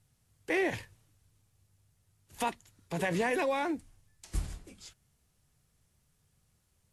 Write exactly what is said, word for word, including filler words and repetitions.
Per, wat, wat heb jij nou aan?